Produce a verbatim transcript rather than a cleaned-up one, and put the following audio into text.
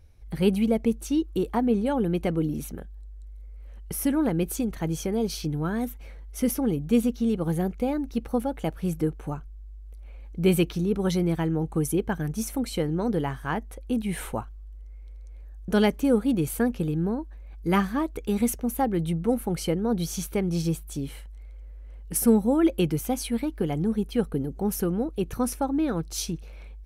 réduit l'appétit et améliore le métabolisme. Selon la médecine traditionnelle chinoise, ce sont les déséquilibres internes qui provoquent la prise de poids. Déséquilibres généralement causés par un dysfonctionnement de la rate et du foie. Dans la théorie des cinq éléments, la rate est responsable du bon fonctionnement du système digestif. Son rôle est de s'assurer que la nourriture que nous consommons est transformée en qi,